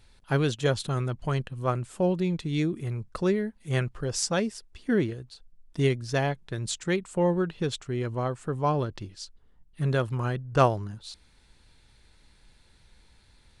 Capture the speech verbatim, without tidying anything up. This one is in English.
I was just on the point of unfolding to you in clear and precise periods the exact and straightforward history of our frivolities and of my dullness.